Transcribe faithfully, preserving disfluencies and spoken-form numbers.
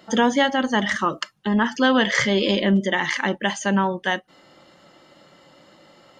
Adroddiad ardderchog, yn adlewyrchu ei ymdrech a'i bresenoldeb.